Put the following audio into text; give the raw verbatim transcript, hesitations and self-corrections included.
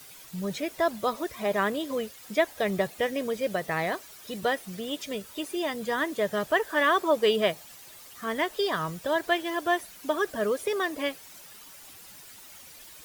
मुझे तब बहुत हैरानी हुई जब कंडक्टर ने मुझे बताया कि बस बीच में किसी अनजान जगह पर खराब हो गई है, हालांकि आमतौर पर यह बस बहुत भरोसेमंद है।